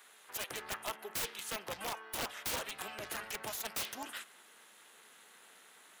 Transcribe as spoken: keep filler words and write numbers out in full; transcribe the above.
यता अर्को केटीसँग म घरि घुम्न जान्थे बसन्तपुर।